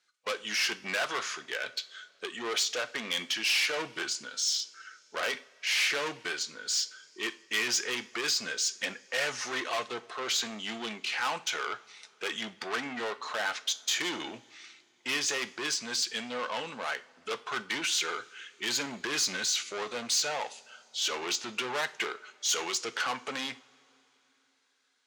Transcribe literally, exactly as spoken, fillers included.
But you should never forget that you are stepping into show business, right? Show business. It is a business, and every other person you encounter that you bring your craft to is a business in their own right. The producer is in business for themselves. So is the director. So is the company